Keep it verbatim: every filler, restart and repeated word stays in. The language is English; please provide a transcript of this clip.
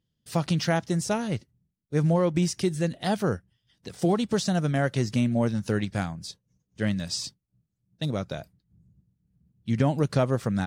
fucking trapped inside. We have more obese kids than ever. That forty percent of America has gained more than thirty pounds during this. Think about that. You don't recover from that